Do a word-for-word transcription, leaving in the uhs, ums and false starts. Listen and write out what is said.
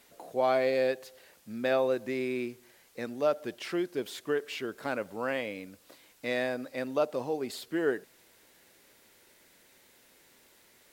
quiet melody, and let the truth of Scripture kind of reign, and, and let the Holy Spirit